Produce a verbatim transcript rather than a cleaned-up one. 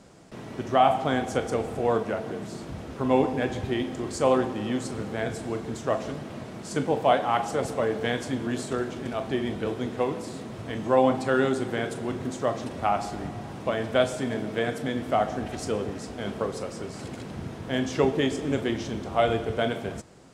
The draft plan sets out four objectives: promote and educate to accelerate the use of advanced wood construction, simplify access by advancing research in updating building codes, and grow Ontario's advanced wood construction capacity by investing in advanced manufacturing facilities and processes, and showcase innovation to highlight the benefits